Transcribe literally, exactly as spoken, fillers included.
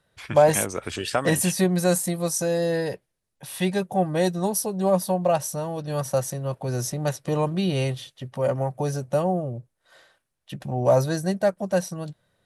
Mas Exa- esses Justamente. filmes assim, você fica com medo não só de uma assombração ou de um assassino, uma coisa assim, mas pelo ambiente. Tipo, é uma coisa tão. Tipo, às vezes nem tá acontecendo.